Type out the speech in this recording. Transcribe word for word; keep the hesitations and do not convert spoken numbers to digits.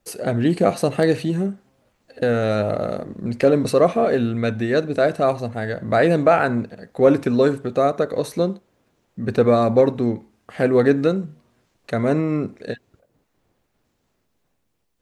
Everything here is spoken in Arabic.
بس امريكا احسن حاجه فيها، آه، بنتكلم بصراحه، الماديات بتاعتها احسن حاجه، بعيدا بقى عن كواليتي اللايف بتاعتك اصلا، بتبقى برضو حلوه جدا كمان.